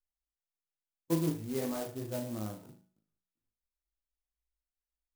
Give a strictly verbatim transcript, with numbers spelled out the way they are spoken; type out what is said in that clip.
Todo dia é mais desanimado.